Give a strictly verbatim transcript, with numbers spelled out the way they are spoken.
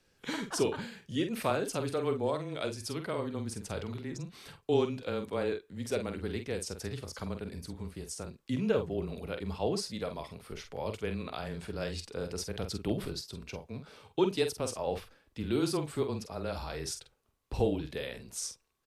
So, jedenfalls habe ich dann heute Morgen, als ich zurückkam, habe ich noch ein bisschen Zeitung gelesen. Und äh, weil, wie gesagt, man überlegt ja jetzt tatsächlich, was kann man denn in Zukunft jetzt dann in der Wohnung oder im Haus wieder machen für Sport, wenn einem vielleicht äh, das Wetter zu doof ist zum Joggen. Und jetzt pass auf, die Lösung für uns alle heißt Pole Dance.